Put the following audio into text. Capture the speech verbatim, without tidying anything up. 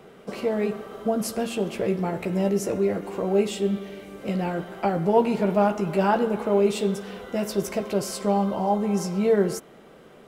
Carry one special trademark, and that is that we are Croatian, and our, our Bogi Hrvati, God in the Croatians, that's what's kept us strong all these years.